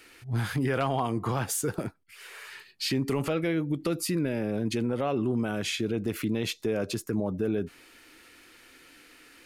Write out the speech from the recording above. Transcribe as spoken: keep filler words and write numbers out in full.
era o angoasă. Și într-un fel, cred că cu tot ține, în general, lumea și redefinește aceste modele.